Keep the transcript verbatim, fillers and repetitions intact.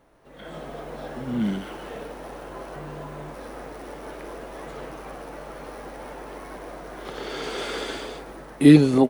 Hmm. إذ